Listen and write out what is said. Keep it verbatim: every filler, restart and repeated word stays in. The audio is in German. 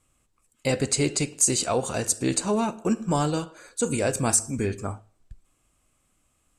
Er betätigt sich auch als Bildhauer und Maler sowie als Maskenbildner.